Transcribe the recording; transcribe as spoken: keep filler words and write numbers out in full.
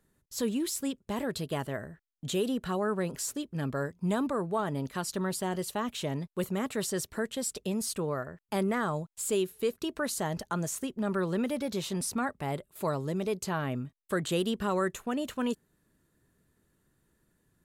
so you sleep better together. J D Power ranks Sleep Number number one in customer satisfaction with mattresses purchased in-store. And now, save fifty percent on the Sleep Number Limited Edition Smart Bed for a limited time. For J D Power twenty twenty